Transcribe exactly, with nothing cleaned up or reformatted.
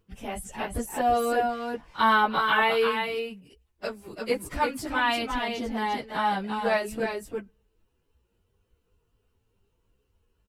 podcast episode. Um, I, I it's come it's to come my to attention my that um, you guys, you guys would